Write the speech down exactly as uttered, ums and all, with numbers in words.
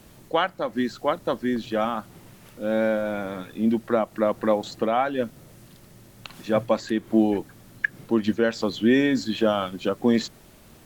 quarta vez, quarta vez já é, indo para a Austrália. Já passei por, por diversas vezes, já, já conheci